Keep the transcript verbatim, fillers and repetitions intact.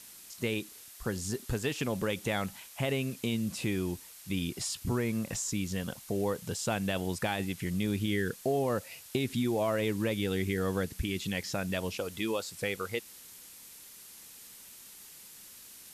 State pos- positional breakdown heading into the spring season for the Sun Devils. Guys, if you're new here or if you are a regular here over at the P H N X Sun Devil Show, do us a favor, hit